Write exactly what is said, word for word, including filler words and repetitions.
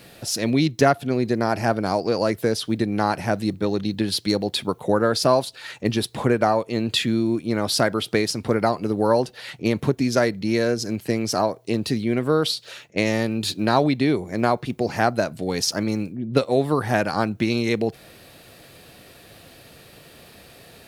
And we definitely did not have an outlet like this. We did not have the ability to just be able to record ourselves and just put it out into, you know, cyberspace and put it out into the world and put these ideas and things out into the universe. And now we do. And now people have that voice. I mean, the overhead on being able to